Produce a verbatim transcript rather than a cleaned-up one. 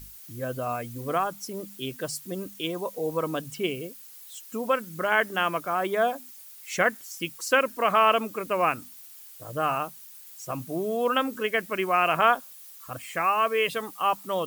यदा युवराज् सिङ्घ् एकस्मिन् एव ओवर् मध्ये स्टुवर्ट् ब्राड् नामकाय षट् सिक्सर् प्रहारं कृतवान् तदा सम्पूर्णं क्रिकेट् परिवारः हर्षावेशम् आप्नोत्।